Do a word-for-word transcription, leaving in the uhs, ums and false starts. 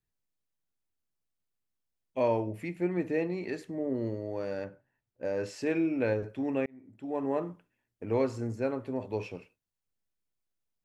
اه، وفي فيلم تاني اسمه آه، آه، سيل اتنين تسعة اتنين واحد واحد، اللي هو الزنزانة مئتين وحداشر.